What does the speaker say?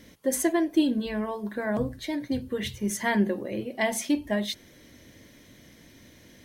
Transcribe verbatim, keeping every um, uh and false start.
The seventeen-year-old girl gently pushed his hand away as he touched